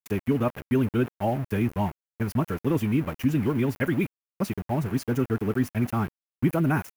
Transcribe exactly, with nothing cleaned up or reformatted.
Stay fueled up and feeling good all day long. Get as much or as little as you need by choosing your meals every week. Plus, you can pause and reschedule your deliveries anytime. We've done the math.